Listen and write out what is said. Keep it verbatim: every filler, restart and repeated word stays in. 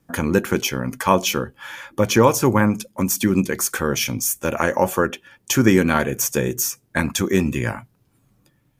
American literature and culture, but she also went on student excursions that I offered to the United States and to India.